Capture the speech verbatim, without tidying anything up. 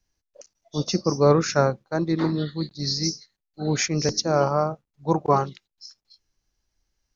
Urukiko rwa Arusha kandi n'Umuvugizi w'Ubushinjacyaha bw'u Rwanda